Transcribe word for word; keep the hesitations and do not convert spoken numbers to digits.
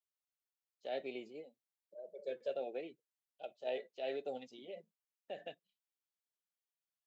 चाय पी लीजिए। चाय पर चर्चा तो हो गई, अब चाय चाय भी तो होनी चाहिए।